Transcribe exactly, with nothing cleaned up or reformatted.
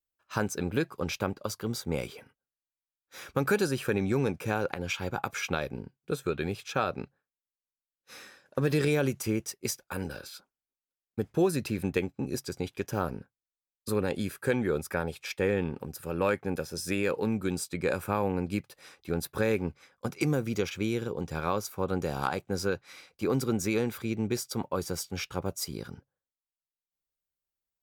Hans im Glück und stammt aus Grimms Märchen. Man könnte sich von dem jungen Kerl eine Scheibe abschneiden, das würde nicht schaden. Aber die Realität ist anders. Mit positivem Denken ist es nicht getan. So naiv können wir uns gar nicht stellen, um zu verleugnen, dass es sehr ungünstige Erfahrungen gibt, die uns prägen, und immer wieder schwere und herausfordernde Ereignisse, die unseren Seelenfrieden bis zum Äußersten strapazieren.